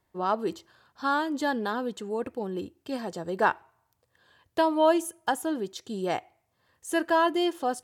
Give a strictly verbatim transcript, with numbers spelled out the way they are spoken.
ਜਵਾਬ ਵਿੱਚ ਹਾਂ ਜਾਂ ਨਾ ਵਿੱਚ ਵੋਟ ਪਾਉਣ ਲਈ ਕਿਹਾ ਜਾਵੇਗਾ। ਤਾਂ ਵੌਇਸ ਅਸਲ ਵਿੱਚ ਕੀ ਹੈ? ਸਰਕਾਰ ਦੇ ਫਸਟ